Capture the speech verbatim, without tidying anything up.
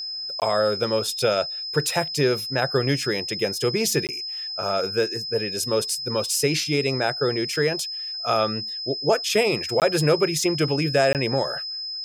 are the most uh, protective macronutrient against obesity, uh, that, that it is most the most satiating macronutrient. Um, what changed? Why does nobody seem to believe that anymore?